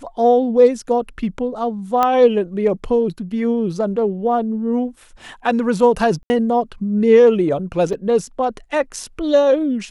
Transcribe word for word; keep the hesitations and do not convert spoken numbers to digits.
always got people are violently opposed to views under one roof, and the result has been not merely unpleasantness, but explosion.